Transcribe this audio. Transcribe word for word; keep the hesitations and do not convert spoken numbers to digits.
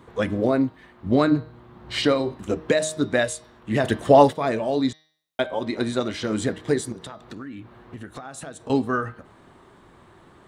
like one, one show, the best of the best. You have to qualify at all these, at all the, these other shows. You have to place in the top three. If your class has over